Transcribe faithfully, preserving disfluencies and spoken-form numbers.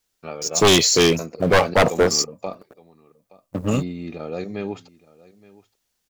la verdad. Sí, sí, tanto en todas España como en partes. Europa. Uh-huh. Y la verdad que me gusta.